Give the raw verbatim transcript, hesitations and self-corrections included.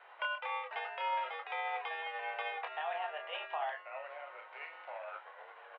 Now we have the D part. Now we have the D part.